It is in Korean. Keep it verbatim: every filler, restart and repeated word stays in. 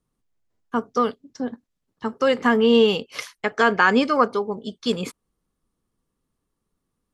닭도리, 토- 닭도리탕이 약간 난이도가 조금 있긴 있어.